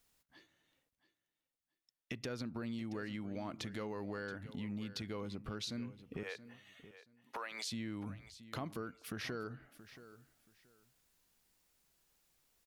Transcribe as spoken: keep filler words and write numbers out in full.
it doesn't bring you where you want to go or where you need to go as a person. It brings you comfort for sure.